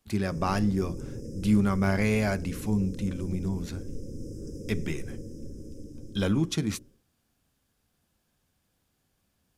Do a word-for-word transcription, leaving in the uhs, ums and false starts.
sottile abbaglio di una marea di fonti luminose? Ebbene, la luce di